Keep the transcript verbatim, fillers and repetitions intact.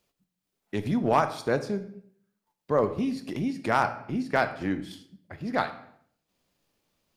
if you watch Stetson, bro, he's he's got he's got juice. He's got